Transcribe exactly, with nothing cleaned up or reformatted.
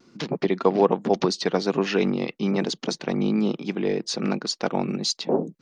Итогом переговоров в области разоружения и нераспространения является многосторонность.